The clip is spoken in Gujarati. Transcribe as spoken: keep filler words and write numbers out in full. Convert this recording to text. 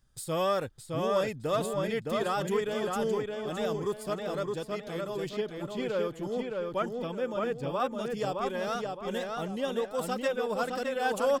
સર, હું અહીં દસ મિનિટથી રાહ જોઈ રહ્યો છું અને અમૃતસર તરફ જતી ટ્રેનો વિશે પૂછી રહ્યો છું, પણ તમે મને જવાબ નથી આપી રહ્યા અને અન્ય લોકો સાથે વ્યવહાર કરી રહ્યા છો.